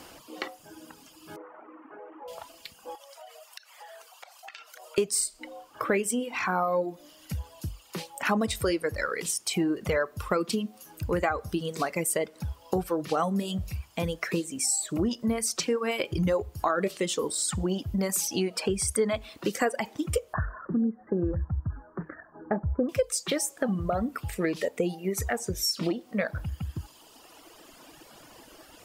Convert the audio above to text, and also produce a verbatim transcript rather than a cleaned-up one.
It's crazy how how much flavor there is to their protein without being, like I said, overwhelming, any crazy sweetness to it, no artificial sweetness you taste in it, because I think, let me see, I think it's just the monk fruit that they use as a sweetener.